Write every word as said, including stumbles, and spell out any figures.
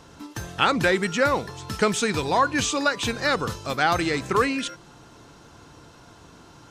I'm David Jones. Come see the largest selection ever of Audi A threes,